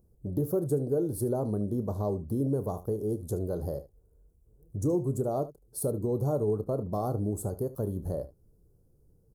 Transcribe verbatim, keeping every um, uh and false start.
Differ جنگل ضلع منڈی بہاؤالدین میں واقع ایک جنگل ہے جو گجرات سرگودھا روڈ پر بار موسا کے قریب ہے۔